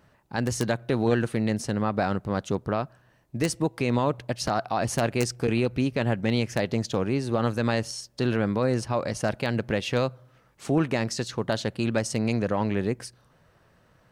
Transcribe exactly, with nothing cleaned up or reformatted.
and the Seductive World of Indian Cinema by Anupama Chopra. This book came out at S R K's career peak and had many exciting stories. One of them I still remember is how S R K under pressure fooled gangster Chhota Shakeel by singing the wrong lyrics.